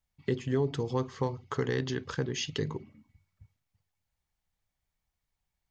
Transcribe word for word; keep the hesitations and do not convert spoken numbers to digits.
Étudiante au Rockford College près de Chicago.